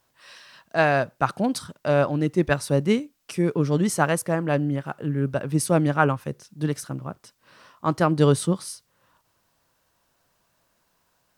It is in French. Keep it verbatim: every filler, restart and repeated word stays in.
Euh, par contre, euh, on était persuadés qu'aujourd'hui, ça reste quand même le vaisseau amiral en fait, de l'extrême droite, en termes de ressources.